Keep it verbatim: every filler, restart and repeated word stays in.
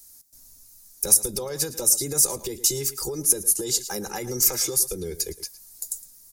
Das bedeutet, dass jedes Objektiv grundsätzlich einen eigenen Verschluss benötigt.